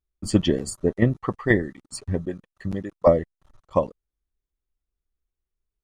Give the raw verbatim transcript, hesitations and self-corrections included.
suggests that improprieties had been committed by Collett.